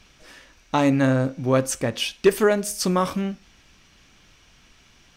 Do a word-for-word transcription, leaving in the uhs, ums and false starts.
eine Word Sketch Difference zu machen.